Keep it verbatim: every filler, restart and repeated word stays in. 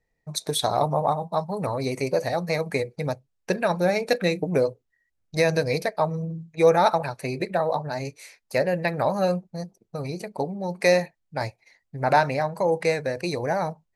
Tôi sợ ông ông, ông, ông hướng nội vậy thì có thể ông theo không kịp, nhưng mà tính ông tôi thấy thích nghi cũng được, cho nên tôi nghĩ chắc ông vô đó ông học thì biết đâu ông lại trở nên năng nổ hơn. Tôi nghĩ chắc cũng ok này. Mà ba mẹ ông có ok về cái vụ đó không?